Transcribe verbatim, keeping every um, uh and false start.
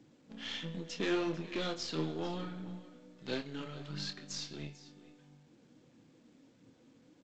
until we got so warm that none of us could sleep.